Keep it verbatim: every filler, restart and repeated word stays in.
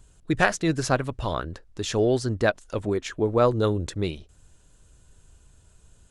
We passed near the side of a pond, the shoals and depth of which were well known to me.